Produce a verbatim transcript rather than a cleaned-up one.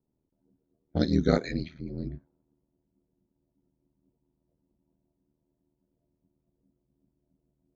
Thought you got any feeling?